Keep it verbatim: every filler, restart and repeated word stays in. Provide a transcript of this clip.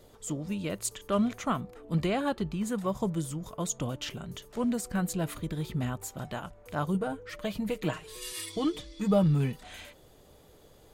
So wie jetzt Donald Trump. Und der hatte diese Woche Besuch aus Deutschland. Bundeskanzler Friedrich Merz war da. Darüber sprechen wir gleich. Und über Müll.